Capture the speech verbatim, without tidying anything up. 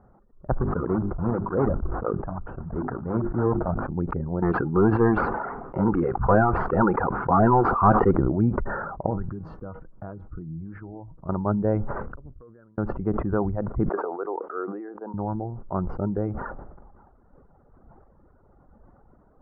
Episode eighteen, a great episode, talks of Baker Mayfield, talks some weekend winners and losers, N B A playoffs, Stanley Cup finals, hot take of the week, all the good stuff as per usual on a Monday. A couple programming notes to get to, though. We had to tape this a little earlier than normal on Sunday.